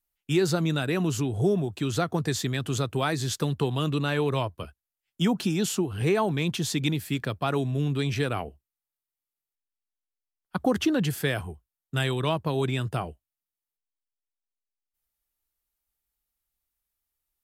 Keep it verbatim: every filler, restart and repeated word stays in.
e examinaremos o rumo que os acontecimentos atuais estão tomando na Europa e o que isso realmente significa para o mundo em geral. A cortina de ferro, na Europa Oriental.